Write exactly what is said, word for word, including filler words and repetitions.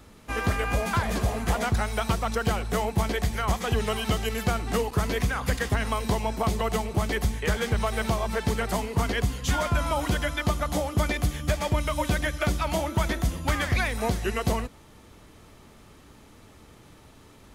Anaconda attack your girl, don't panic. No. After you no need no guineas and no chronic. No. Take your time and come up and go down on it. Yeah. Girl, you never never have to put your tongue on it. Show them how you get the bank account on it. Them I wonder how you get that amount on it. When you climb up, you not turn.